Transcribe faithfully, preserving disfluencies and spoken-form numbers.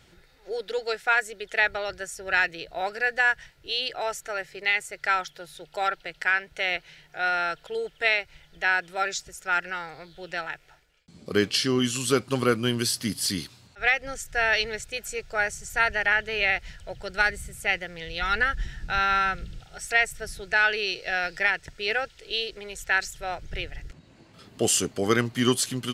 U drugoj fazi bi trebalo da se uradi ograda i ostale finese kao što su korpe, kante, klupe, da dvorište stvarno bude lepo. Reč je o izuzetno vrednoj investiciji. Vrednost investicije koja se sada rade je oko dvadeset sedam miliona. Sredstva su dali grad Pirot i Ministarstvo privrede. Posao je poveren pirotskim